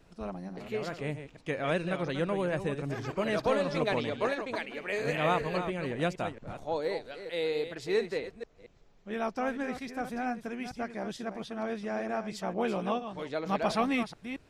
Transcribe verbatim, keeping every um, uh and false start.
Toda la mañana. ¿Qué ¿Ahora qué? Es que, a ver, una cosa, yo no voy a hacer transmisión. Se pone esto, pon el no pinganillo, pon el pinganillo. Venga, va, pongo el pinganillo, ya está. Joder, eh, presidente. Oye, la otra vez me dijiste al final de la entrevista que a ver si la próxima vez ya era bisabuelo, ¿no? Pues ya lo será. No ha pasado ni...